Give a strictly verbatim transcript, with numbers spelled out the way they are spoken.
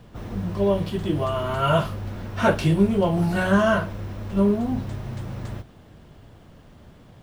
มึงก็ลองคิดดิว่าหัดคิดมึงดิว่ามึงนะแล้ว